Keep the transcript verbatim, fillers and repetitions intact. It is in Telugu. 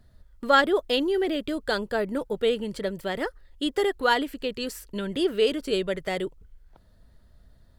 వారు ఎన్యూమరేటివ్ కంకార్డ్ను ఉపయోగించడం ద్వారా ఇతర క్వాలిఫికేటివ్స్ నుండి వేరు చేయబడతారు.